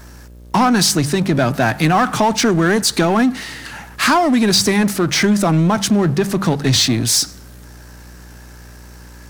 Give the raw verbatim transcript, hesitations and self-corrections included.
Honestly, think about that. In our culture, where it's going, how are we going to stand for truth on much more difficult issues?